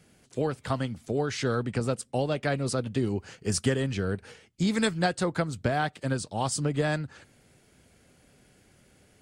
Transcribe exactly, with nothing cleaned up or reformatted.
forthcoming for sure, because that's all that guy knows how to do is get injured. Even if Neto comes back and is awesome again,